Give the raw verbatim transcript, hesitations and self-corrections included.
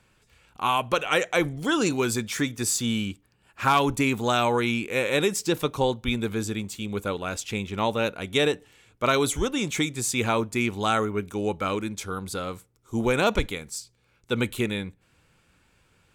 Uh, but I, I really was intrigued to see how Dave Lowry, and it's difficult being the visiting team without last change and all that, I get it, but I was really intrigued to see how Dave Lowry would go about in terms of who went up against the MacKinnon